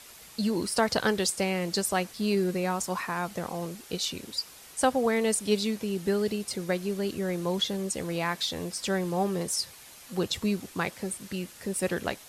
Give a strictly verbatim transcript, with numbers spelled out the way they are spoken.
you start to understand, just like you, they also have their own issues. Self-awareness gives you the ability to regulate your emotions and reactions during moments which we might be considered like